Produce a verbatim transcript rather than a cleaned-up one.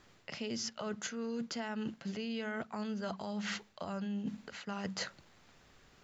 He's a true team player on the off and flat.